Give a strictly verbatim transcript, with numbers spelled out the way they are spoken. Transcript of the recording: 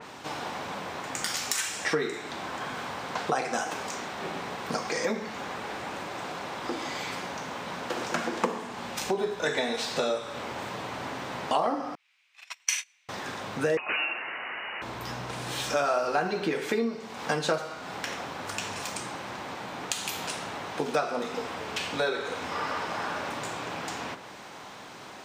three. Like that. Okay. Put it against the arm. The uh, landing gear fin, and just put that one in. Let it go.